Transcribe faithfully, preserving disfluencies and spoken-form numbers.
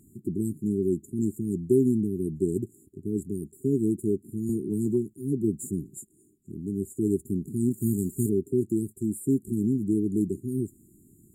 after blocking with a twenty-five billion dollars bid proposed by Kroger to acquire rival Albertsons. The administrative complaint found in federal court the F T C claiming the deal would lead to higher